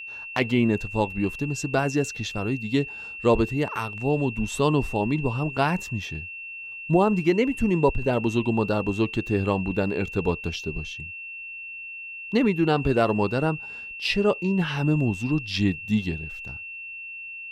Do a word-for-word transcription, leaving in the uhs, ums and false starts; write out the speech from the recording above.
اگه این اتفاق بیفته مثل بعضی از کشورهای دیگه رابطه اقوام و دوستان و فامیل با هم قطع میشه. ما هم دیگه نمیتونیم با پدر بزرگ و مادر بزرگ که تهران بودن ارتباط داشته باشیم. نمیدونم پدر و مادرم چرا این همه موضوع رو جدی گرفتن.